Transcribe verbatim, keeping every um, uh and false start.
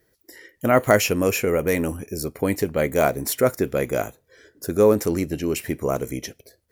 In our parsha, Moshe Rabbeinu is appointed by God, instructed by God, to go and to lead the Jewish people out of Egypt.